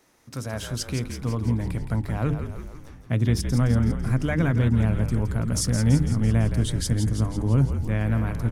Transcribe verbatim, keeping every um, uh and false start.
Utazáshoz két dolog mindenképpen kell. Egyrészt nagyon, hát legalább egy nyelvet jól kell beszélni, ami lehetőség szerint az angol, de nem árt, hogy